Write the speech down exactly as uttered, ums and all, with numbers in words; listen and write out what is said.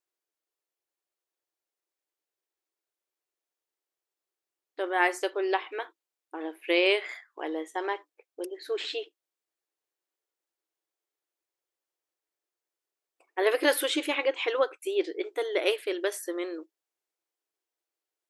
طب عايز تاكل لحمة ولا فراخ ولا سمك ولا سوشي؟ على فكرة السوشي فيه حاجات حلوة كتير، انت اللي قافل بس منه.